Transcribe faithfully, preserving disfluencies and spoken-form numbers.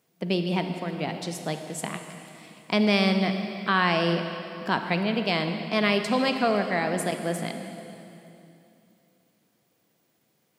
The baby hadn't formed yet, just like the sac. And then I got pregnant again, and I told my coworker, I was like, listen,